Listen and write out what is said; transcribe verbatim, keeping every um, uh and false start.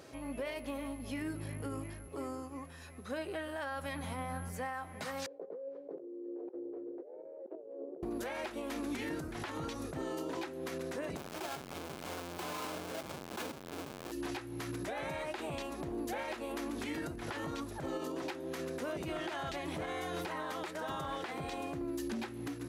Begging you, ooh, ooh, put your loving hands out, baby. Begging you, ooh, ooh, put your begging, begging you, ooh, ooh, put your loving hands out, darling.